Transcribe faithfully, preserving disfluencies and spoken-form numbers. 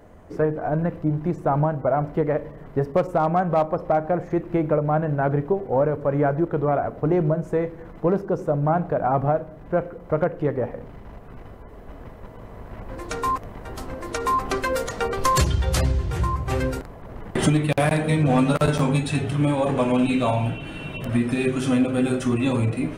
सहित अन्य कीमती सामान बरामद किया गया है, जिस पर सामान वापस पाकर क्षेत्र के गणमान्य नागरिकों और फरियादियों के द्वारा खुले मन से पुलिस का सम्मान कर आभार प्रकट किया गया है। एक्चुअली क्या है कि मोहनरा चौकी क्षेत्र में और बनोली गांव में बीते कुछ महीनों पहले चोरियां हुई थी।